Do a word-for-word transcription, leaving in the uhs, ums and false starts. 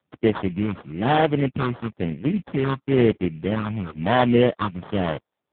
That produced live and in-person retail therapy down his Marmel Upper South.